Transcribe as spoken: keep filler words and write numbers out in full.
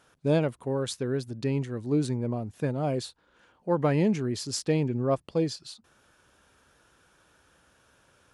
Then, of course, there is the danger of losing them on thin ice or by injury sustained in rough places.